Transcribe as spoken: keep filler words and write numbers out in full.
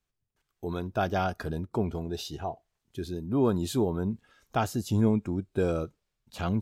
我们大家可能共同的喜好，就是如果你是我们大师轻松读的长